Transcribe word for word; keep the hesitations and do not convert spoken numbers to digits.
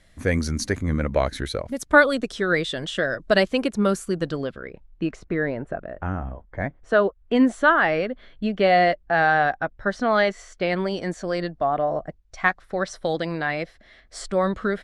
things and sticking them in a box yourself. It's partly the curation, sure, but I think it's mostly the delivery, the experience of it. Oh, okay. So inside, you get uh, a personalized Stanley insulated bottle, a tack force folding knife, stormproof